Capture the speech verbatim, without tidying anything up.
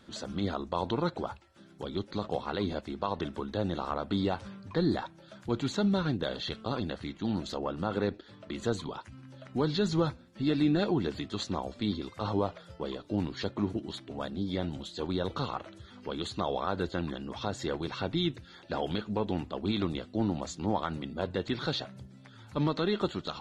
يسميها البعض الركوة، ويطلق عليها في بعض البلدان العربية دلة، وتسمى عند أشقائنا في تونس والمغرب بززوة. والجزوة هي الإناء الذي تصنع فيه القهوة، ويكون شكله أسطوانيا مستوي القعر، ويصنع عادة من النحاس أو الحديد، له مقبض طويل يكون مصنوعا من مادة الخشب. أما طريقة